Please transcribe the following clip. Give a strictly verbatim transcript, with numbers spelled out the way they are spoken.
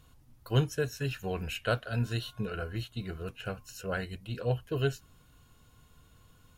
Grundsätzlich wurden Stadtansichten oder wichtige Wirtschaftszweige, die auch Tourismus